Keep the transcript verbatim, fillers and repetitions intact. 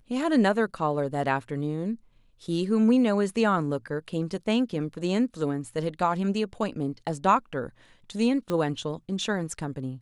He had another caller that afternoon. He whom we know as the onlooker came to thank him for the influence that had got him the appointment as doctor to the influential insurance company.